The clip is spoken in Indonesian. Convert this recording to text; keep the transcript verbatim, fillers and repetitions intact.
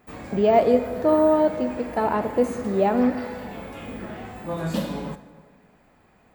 Dia itu tipikal artis yang